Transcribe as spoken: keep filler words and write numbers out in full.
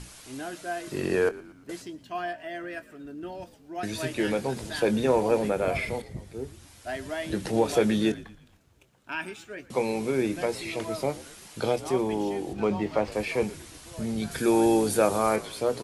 Et euh, je sais que maintenant pour s'habiller, en vrai, on a la chance un peu de pouvoir s'habiller comme on veut et pas si cher que ça, grâce au, au mode des fast fashion, Uniqlo, Zara et tout ça.